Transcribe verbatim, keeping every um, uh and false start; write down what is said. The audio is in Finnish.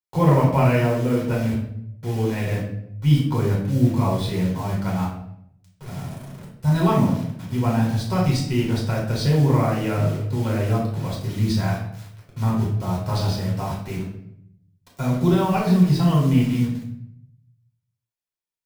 korvapareja on löytänyt kuluneiden viikkojen ja kuukausien aikana tänne langolle. Kiva nähdä statistiikasta, että seuraajia tulee jatkuvasti lisää, nakuttaa tasaiseen tahtiin. Kuten olen aikaisemminkin sanonut, niin